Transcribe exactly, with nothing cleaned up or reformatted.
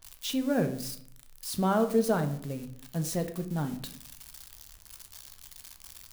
She rose, smiled resignedly, and said good night.